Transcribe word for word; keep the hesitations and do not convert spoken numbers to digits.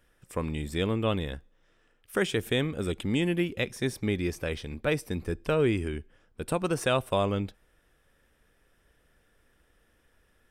From New Zealand On Air. Fresh F M is a community access media station based in Te Tauihu, the top of the South Island.